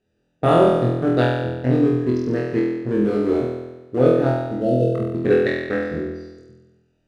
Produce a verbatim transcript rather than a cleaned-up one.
Follow and that any symmetric polynomial, work out the number of particular expressions.